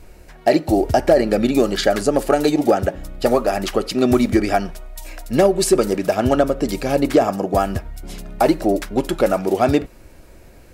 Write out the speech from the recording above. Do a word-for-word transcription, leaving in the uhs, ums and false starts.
ariko atarenga miliyoni eshanu z'amafaranga y'u Rwanda cyangwa agahanishwa kimwe muri ibyo bihano. Naho gusebanya bidahanwa n'amategeko ahana ibyaha mu Rwanda, ariko gutukana mu ruhame